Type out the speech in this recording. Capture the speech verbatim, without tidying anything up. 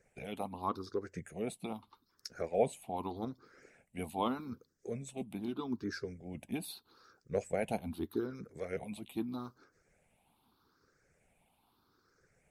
der Elternrat ist, glaube ich, die größte Herausforderung. Wir wollen unsere Bildung, die schon gut ist, noch weiterentwickeln, weil unsere Kinder